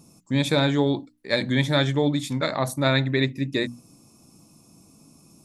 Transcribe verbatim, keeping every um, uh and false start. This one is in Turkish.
Güneş enerji ol, yani güneş enerjili olduğu için de aslında herhangi bir elektrik gerek